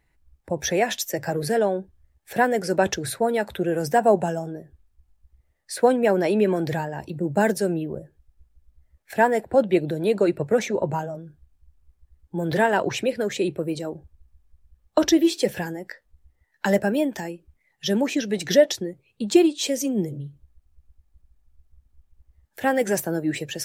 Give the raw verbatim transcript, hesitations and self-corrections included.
Po przejażdżce karuzelą Franek zobaczył słonia, który rozdawał balony. Słoń miał na imię Mądrala i był bardzo miły. Franek podbiegł do niego i poprosił o balon. Mądrala uśmiechnął się i powiedział: Oczywiście, Franek, ale pamiętaj, że musisz być grzeczny i dzielić się z innymi. Franek zastanowił się przez